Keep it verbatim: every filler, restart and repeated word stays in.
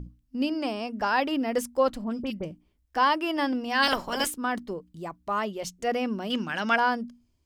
ನಿನ್ನೆ ಗಾಡಿ ನಡಸ್ಕೋತ್ ಹೊಂಟಿದ್ದೆ, ಕಾಗಿ ನನ್ ಮ್ಯಾಲ್ ಹೊಲಸ್ ಮಾಡ್ತು ಯಪ್ಪಾ ಎಷ್ಟರೇ ಮೈ ಮಳಮಳ ಅಂತು.